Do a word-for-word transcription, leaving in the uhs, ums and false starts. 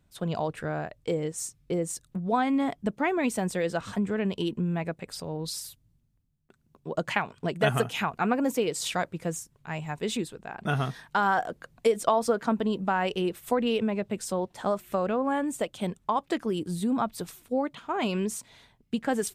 Sony Ultra is is one. The primary sensor is one hundred eight megapixels. A count, like that's uh-huh. a count. I'm not going to say it's sharp because I have issues with that. Uh-huh. Uh, it's also accompanied by a forty-eight megapixel telephoto lens that can optically zoom up to four times because it's